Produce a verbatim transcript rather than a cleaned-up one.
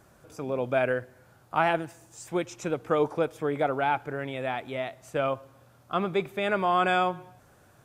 It's a little better. I haven't switched to the Pro Clips where you got to wrap it or any of that yet. So I'm a big fan of mono.